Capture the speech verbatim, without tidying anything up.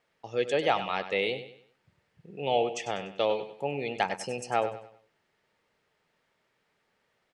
我去咗油麻地奧翔道公園打韆鞦